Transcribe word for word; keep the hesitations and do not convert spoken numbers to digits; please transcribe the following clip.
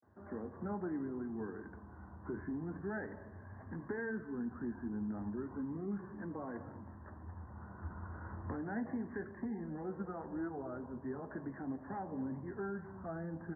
Nobody really worried. Fishing was great, and bears were increasing in numbers, and moose and bison. By nineteen fifteen, Roosevelt realized that the elk had become a problem, and he urged scientists